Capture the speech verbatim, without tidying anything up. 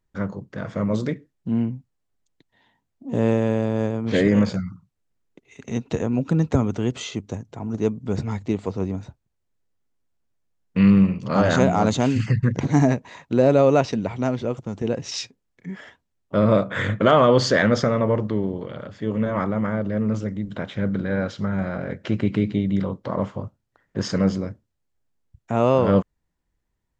دماغك وبتاع، فاهم قصدي؟ امم آه مش فايه آه مثلا؟ انت ممكن انت ما بتغيبش بتاعت عمرو دياب، بسمعها كتير الفترة دي مثلا. امم اه يا علشان عم ودي. علشان لا لا، ولا عشان لحنها مش اكتر، ما تقلقش. اه لا، ما بص يعني مثلا انا برضو في اغنيه معلقه معايا اللي هي نازله جديد بتاعت شهاب، اللي هي اسمها كي كي كي كي دي، لو تعرفها، لسه نازله. اه اه